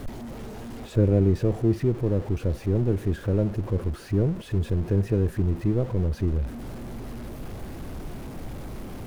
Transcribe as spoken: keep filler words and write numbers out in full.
Se realizó juicio por acusación del fiscal anticorrupción sin sentencia definitiva conocida.